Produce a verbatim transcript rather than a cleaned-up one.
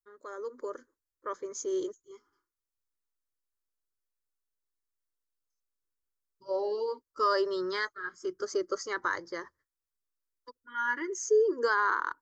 Kuala Lumpur, provinsi ininya. Oh, ke ininya, nah, situs-situsnya apa aja? Kemarin sih nggak